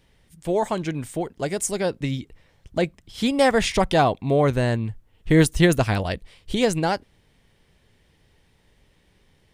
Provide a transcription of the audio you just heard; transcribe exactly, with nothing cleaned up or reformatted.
four hundred four. Like, let's look at the, like, he never struck out more than, here's, here's the highlight. He has not